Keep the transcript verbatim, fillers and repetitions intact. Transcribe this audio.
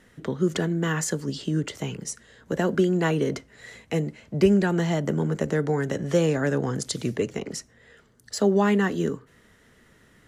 People who've done massively huge things without being knighted and dinged on the head the moment that they're born, that they are the ones to do big things. So why not you?